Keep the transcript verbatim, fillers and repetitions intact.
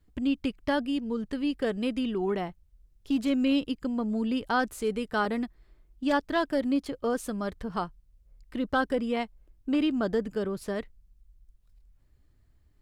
अपनी टिकटा गी मुलतवी करने दी लोड़ ऐ की जे में इक ममूली हादसे दे कारण यात्रा करने च असमर्थ हा। कृपा करियै मेरी मदद करो, सर।